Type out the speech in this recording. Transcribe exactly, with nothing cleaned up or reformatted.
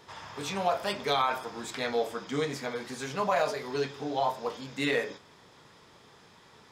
But you know what? Thank God for Bruce Campbell for doing these kind of movies, because there's nobody else that can really pull off what he did